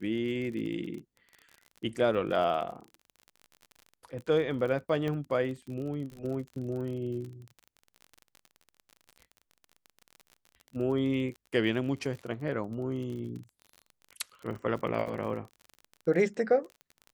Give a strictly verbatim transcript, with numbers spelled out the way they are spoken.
vivir y, y claro, la, esto en verdad España es un país muy, muy, muy, muy, que vienen muchos extranjeros, muy, se me fue la palabra ahora. ¿Turístico?